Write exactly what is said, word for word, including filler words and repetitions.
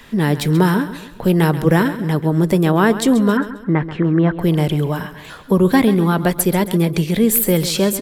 na Jumaa kwina mbura naguo muthenya wa Juma na Kiumia kwina riũa. Ũrugarĩ nĩ wambatĩra nginya degrees Celsius